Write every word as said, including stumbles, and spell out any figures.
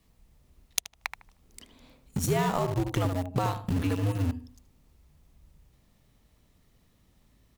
Zia au buk lamukba nglemunu.